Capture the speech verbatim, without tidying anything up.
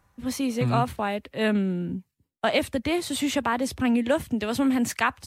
Præcis, ikke? Mm. Off-White. Øhm, og efter det, så synes jeg bare, det sprang i luften. Det var som om, han skabte